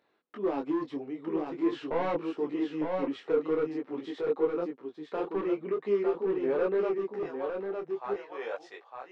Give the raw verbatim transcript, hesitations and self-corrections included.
একটু আগে জমিগুলো থেকে সব সরিয়ে দিয়ে পরিষ্কার করার যে প্রচেষ্টা করলাম, তারপর এগুলোকে এরকম নেড়া নেড়া দেখতে নেড়া নেড়া দেখতে হয়ে আছে।